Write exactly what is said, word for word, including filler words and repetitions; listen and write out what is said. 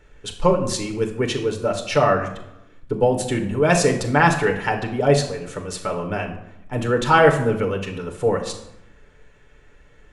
potency with which it was thus charged, the bold student who essayed to master it had to be isolated from his fellow men, and to retire from the village into the forest.